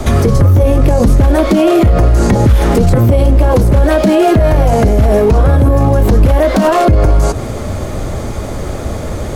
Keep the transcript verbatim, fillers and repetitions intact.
Did you think I was gonna be? Did you think I was gonna be there? One who would forget about?